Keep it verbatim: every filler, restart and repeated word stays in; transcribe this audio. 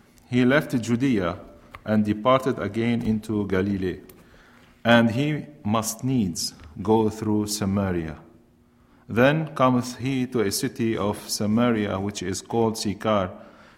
he left Judea and departed again into Galilee, and he must needs go through Samaria. Then cometh he to a city of Samaria, which is called Sychar,